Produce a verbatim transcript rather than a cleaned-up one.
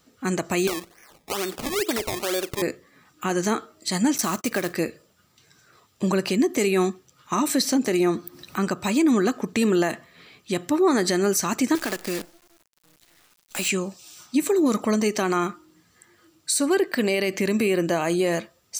அந்த பையன் அவன் புரிஞ்சு பண்ணிட்டான் போல இருக்கு. அதுதான் ஜன்னல் சாத்தி கிடக்கு. உங்களுக்கு என்ன தெரியும்? ஆஃபீஸ் தான் தெரியும். அங்கே பையனும் இல்லை குட்டியும் இல்லை. எப்பவும் அந்த ஜன்னல் சாத்தி தான் கிடக்கு. ஐயோ, இவ்வளோ ஒரு குழந்தை தானா? சுவருக்கு நேரே திரும்பி இருந்த ஐயர்